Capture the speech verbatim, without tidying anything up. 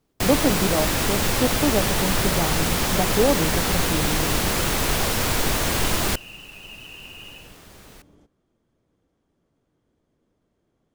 Dopo il divorzio si è sposato con Suzanne, da cui ha avuto tre figli.